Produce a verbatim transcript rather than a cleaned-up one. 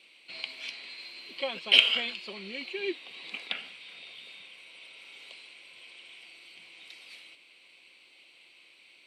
You can't say pants on YouTube.